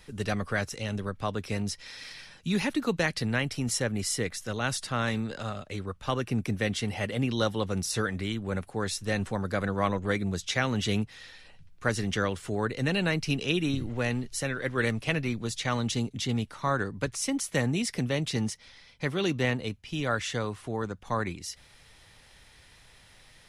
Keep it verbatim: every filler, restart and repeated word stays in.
the Democrats and the Republicans. You have to go back to nineteen seventy-six, the last time uh, a Republican convention had any level of uncertainty, when, of course, then former Governor Ronald Reagan was challenging President Gerald Ford, and then in nineteen eighty when Senator Edward M. Kennedy was challenging Jimmy Carter. But since then, these conventions have really been a P R show for the parties.